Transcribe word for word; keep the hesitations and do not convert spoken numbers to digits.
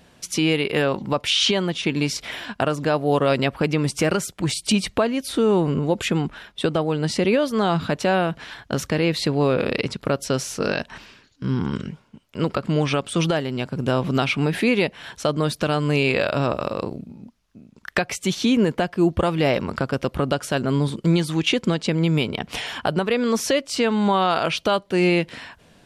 Вообще начались разговоры о необходимости распустить полицию. В общем, все довольно серьезно, хотя, скорее всего, эти процессы, ну, как мы уже обсуждали некогда в нашем эфире, с одной стороны, как стихийны, так и управляемы, как это парадоксально не звучит, но тем не менее. Одновременно с этим Штаты